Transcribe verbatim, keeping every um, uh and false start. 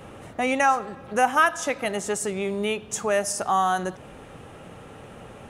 Now, you know, the hot chicken is just a unique twist on the